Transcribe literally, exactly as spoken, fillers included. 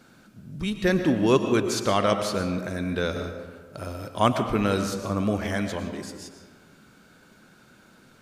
We tend to work with startups and, and uh, uh, entrepreneurs on a more hands-on basis.